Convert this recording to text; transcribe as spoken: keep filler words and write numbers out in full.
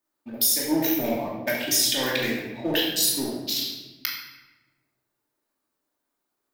of several former but historically important schools.